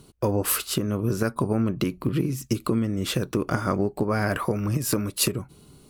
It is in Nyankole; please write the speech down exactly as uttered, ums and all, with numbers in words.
Obufuki nibuza kuba omu digurizi ikumi n'ishatu ahabw'okuba hariho omweyisa omu kiro.